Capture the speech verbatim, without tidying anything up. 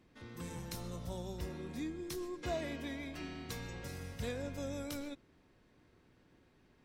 We'll hold you, baby, never